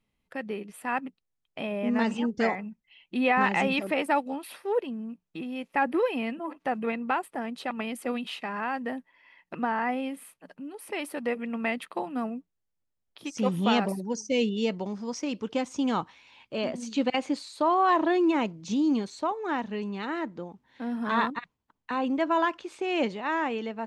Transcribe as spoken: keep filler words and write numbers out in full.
dele, sabe? É, na Mas minha então, perna. E a- mas aí então, fez alguns furinhos. E tá doendo, tá doendo bastante. Amanheceu inchada, mas não sei se eu devo ir no médico ou não. O que que eu sim, é bom faço? você ir, é bom você ir, porque assim, ó, é, se Hum. tivesse só arranhadinho, só um arranhado, a- Aham. a- ainda vai lá que seja, ah, ele vai